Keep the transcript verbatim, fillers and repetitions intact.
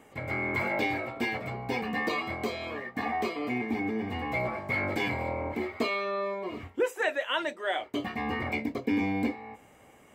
Listen to the underground.